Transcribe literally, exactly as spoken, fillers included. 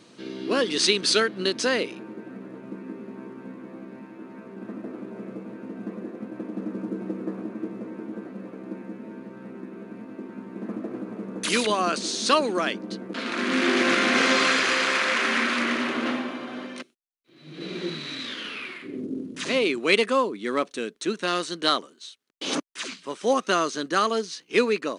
Well, you seem certain it's A. You are so right. Hey, way to go. You're up to two thousand dollars. For four thousand dollars, here we go.